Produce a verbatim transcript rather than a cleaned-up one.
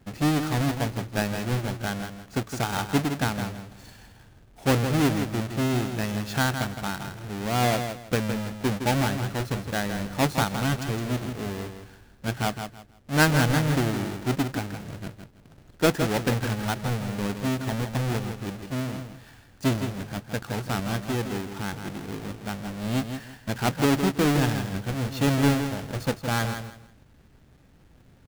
ที่เขามีความสนใจในเรื่องของการศึกษาพฤติกรรมคนที่อยู่ในพื้นที่ในชาติต่างๆหรือว่าเป็นกลุ่มเป้าหมายที่เขาสนใจเขาสามารถใช้วิดีโอนะครับนั่งหานั่งดูพฤติกรรมนะครับก็ถือว่าเป็นทางลัดหนึ่งโดยที่เขาไม่ต้องลงพื้นที่จริงนะครับแต่เขาสามารถที่จะดูผ่านวิดีโอดังนี้นะครับโดยที่ตัวอย่างนะครับอย่างเช่นเรื่องของประสบการณ์